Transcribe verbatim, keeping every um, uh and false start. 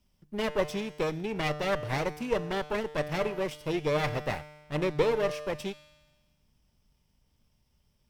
ને પછી તેમની માતા ભારતી અમ્મા પણ પથારીવશ થઈ ગયા હતા અને બે વર્ષ પછી